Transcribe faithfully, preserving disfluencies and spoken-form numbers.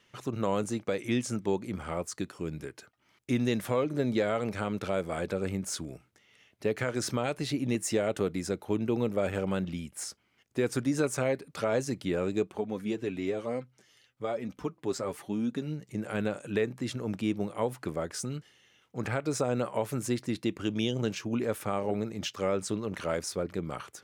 achtundneunzig bei Ilsenburg im Harz gegründet. In den folgenden Jahren kamen drei weitere hinzu. Der charismatische Initiator dieser Gründungen war Hermann Lietz. Der zu dieser Zeit dreißigjährige promovierte Lehrer war in Putbus auf Rügen in einer ländlichen Umgebung aufgewachsen und hatte seine offensichtlich deprimierenden Schulerfahrungen in Stralsund und Greifswald gemacht.